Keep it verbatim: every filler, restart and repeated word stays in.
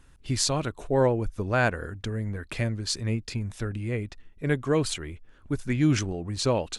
He sought a quarrel with the latter during their canvass in eighteen thirty-eight in a grocery, with the usual result.